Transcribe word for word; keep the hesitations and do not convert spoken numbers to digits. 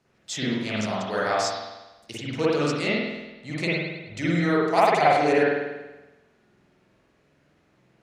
to Amazon's warehouse. If you put those in, you can do your profit calculator